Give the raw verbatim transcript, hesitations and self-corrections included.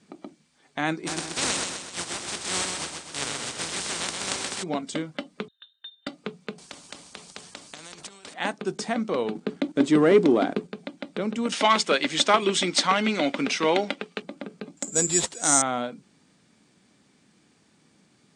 And if you want to, at the tempo that you're able at. Don't do it faster. If you start losing timing or control, then just uh,